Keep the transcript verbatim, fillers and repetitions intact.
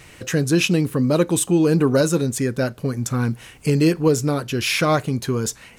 transitioning from medical school into residency at that point in time, and it was not just shocking to us,